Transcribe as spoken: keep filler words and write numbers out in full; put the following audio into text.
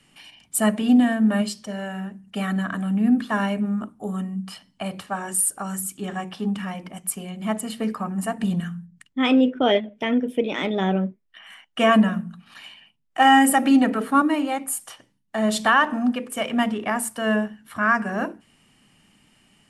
Sabine möchte gerne anonym bleiben und etwas aus ihrer Kindheit erzählen. Herzlich willkommen, Sabine. Hi Nicole, danke für die Einladung. Gerne. Äh, Sabine, bevor wir jetzt äh, starten, gibt es ja immer die erste Frage.